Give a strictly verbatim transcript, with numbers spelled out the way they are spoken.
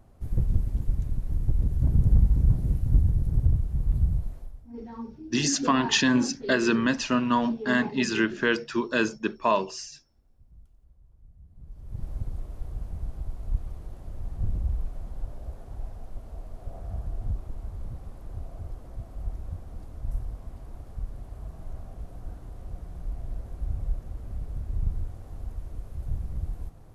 This functions as a metronome and is referred to as the pulse.